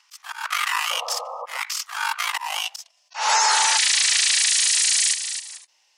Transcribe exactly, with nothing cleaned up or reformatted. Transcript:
Exterminate! Exterminate!